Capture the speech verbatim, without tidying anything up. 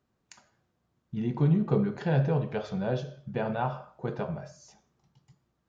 Il est connu comme le créateur du personnage Bernard Quatermass.